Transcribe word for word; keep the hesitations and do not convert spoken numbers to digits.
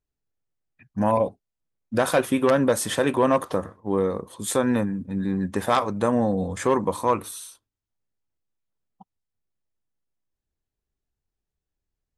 ما هو دخل فيه جوان بس شال جوان اكتر، وخصوصا ان الدفاع قدامه شوربة خالص.